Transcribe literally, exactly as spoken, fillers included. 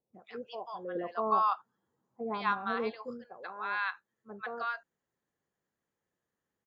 แบบรีบออกมาเลย แล้วก็พยายามมาให้เร็วขึ้น แต่ว่ามันก็